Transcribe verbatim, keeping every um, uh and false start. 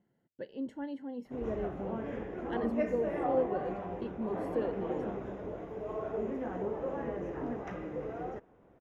But in twenty twenty-three that is not, and as we go forward, it most certainly isn't.